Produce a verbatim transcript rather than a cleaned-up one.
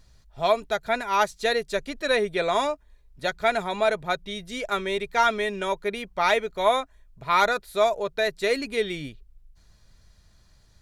हम तखन आश्चर्यचकित रहि गेलहुँ जखन हमर भतीजी अमेरिकामे नौकरी पाबि कऽ भारतसँ ओतय चलि गेलीह।